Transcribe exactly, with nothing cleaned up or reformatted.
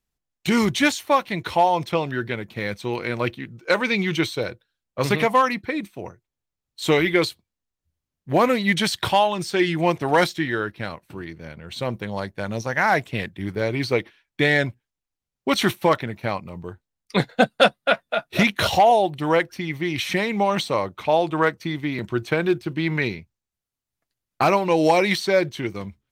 Dude, just fucking call and tell him you're going to cancel. And like you, everything you just said, I was mm-hmm. like, I've already paid for it. So he goes, why don't you just call and say you want the rest of your account free then, or something like that. And I was like, I can't do that. He's like, Dan, what's your fucking account number? He called DirecTV. Shane Marsog called DirecTV and pretended to be me. I don't know what he said to them,